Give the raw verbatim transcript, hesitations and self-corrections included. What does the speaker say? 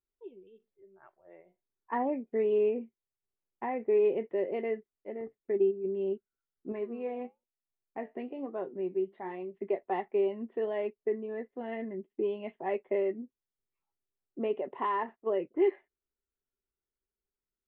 unique in that way. I agree. I agree. It it is it is pretty unique. Maybe I, Mm-hmm. I was thinking about maybe trying to get back into like the newest one and seeing if I could make it past like